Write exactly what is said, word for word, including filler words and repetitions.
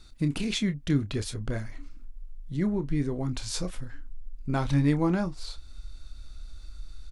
In case you do disobey, you will be the one to suffer, not anyone else.